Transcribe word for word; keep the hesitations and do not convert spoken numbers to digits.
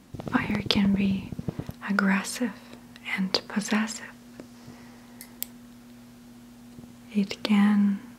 Fire can be aggressive and possessive. It can